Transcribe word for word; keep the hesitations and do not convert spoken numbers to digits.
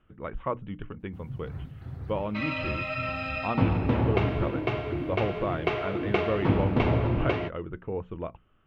like it's hard to do different things on Twitch. But on YouTube, I'm just storytelling the whole time, and in a very long way over the course of like